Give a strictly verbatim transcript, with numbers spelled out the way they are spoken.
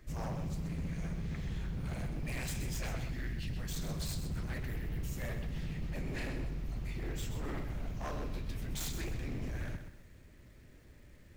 follows the uh, uh, nasties out here to keep ourselves hydrated and fed. And then here's where uh, all of the different sleeping uh,